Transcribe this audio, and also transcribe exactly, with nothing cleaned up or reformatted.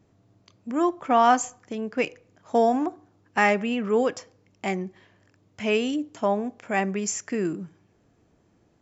Blue Cross Thong Home Irving Road and Pei Tong Primary School